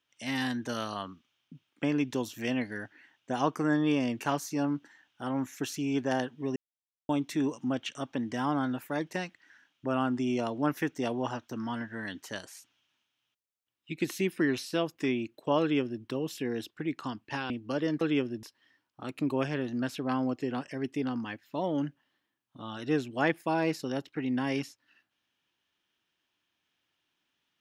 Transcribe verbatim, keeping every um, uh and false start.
and um, mainly dose vinegar. The alkalinity and calcium, I don't foresee that really going too much up and down on the frag tank, but on the uh, one fifty I will have to monitor and test. You can see for yourself the quality of the doser is pretty compact, but in quality of the I can go ahead and mess around with it on everything on my phone. Uh, it is Wi-Fi, so that's pretty nice.